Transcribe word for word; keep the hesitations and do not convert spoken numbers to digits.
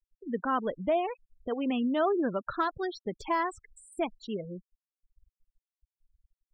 the goblet there, that we may know you have accomplished the task set you.